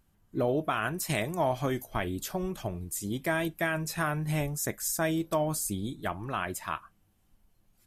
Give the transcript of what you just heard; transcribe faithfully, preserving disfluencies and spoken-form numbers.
老闆請我去葵涌童子街間餐廳食西多士飲奶茶